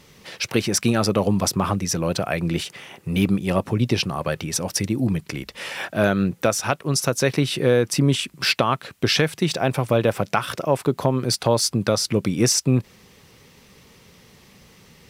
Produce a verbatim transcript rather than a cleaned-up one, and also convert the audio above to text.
Sprich, es ging also darum, was machen diese Leute eigentlich neben ihrer politischen Arbeit, die ist auch C D U-Mitglied. Ähm, das hat uns tatsächlich äh, ziemlich stark beschäftigt, einfach weil der Verdacht aufgekommen ist, Thorsten, dass Lobbyisten